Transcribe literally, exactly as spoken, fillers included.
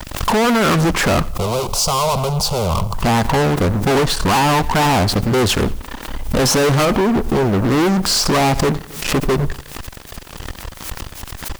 corner of the truck, the late Solomon's horn cackled and voiced loud cries of misery as they huddled in the rude, slatted shipping